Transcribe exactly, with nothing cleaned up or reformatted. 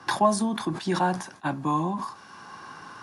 Trois autres pirates à bord